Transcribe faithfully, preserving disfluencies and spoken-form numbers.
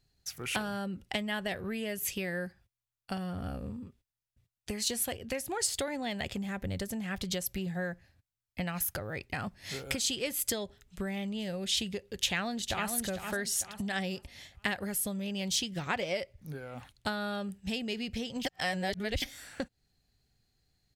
That's for sure. Um, and now that Rhea's here, um, there's just like, there's more storyline that can happen. It doesn't have to just be her and Asuka right now, because yeah. she is still brand new. She g- challenged, challenged Asuka first Asuka. night at WrestleMania, and she got it. Yeah. Um. Hey, maybe Peyton and that.